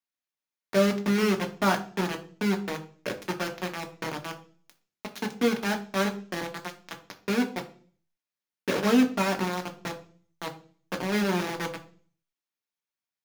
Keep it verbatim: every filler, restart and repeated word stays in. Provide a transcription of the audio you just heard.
Those to me the thought seemed excuses, but she doesn't have to. But she sees that person as excuses. But we thought